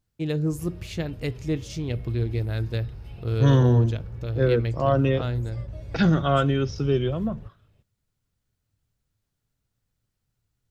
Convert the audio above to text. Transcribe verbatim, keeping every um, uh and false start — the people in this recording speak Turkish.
ile hızlı pişen etler için yapılıyor genelde e, hmm. ocakta. Evet, yemek ani, aynen. ani ısı veriyor ama